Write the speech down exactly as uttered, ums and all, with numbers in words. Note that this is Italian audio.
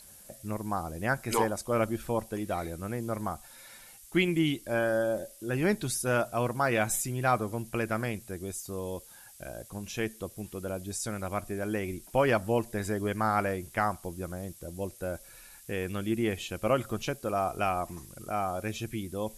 è normale, neanche no. se è la squadra più forte d'Italia, non è normale. Quindi eh, la Juventus ha ormai assimilato completamente questo eh, concetto appunto della gestione da parte di Allegri. Poi a volte esegue male in campo, ovviamente, a volte eh, non gli riesce, però il concetto l'ha, l'ha, l'ha recepito